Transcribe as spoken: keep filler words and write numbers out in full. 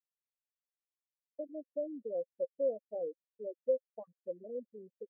It was dangerous for Theophos to exist back in nineteen